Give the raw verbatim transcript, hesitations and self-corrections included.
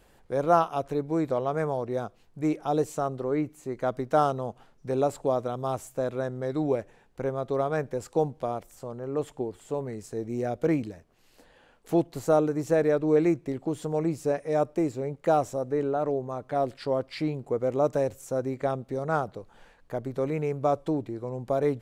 verrà attribuito alla memoria di Alessandro Izzi, capitano della squadra Master M due, prematuramente scomparso nello scorso mese di aprile. Futsal di Serie A due Elite, il C U S Molise è atteso in casa della Roma calcio a cinque per la terza di campionato. Capitolini imbattuti con un pareggio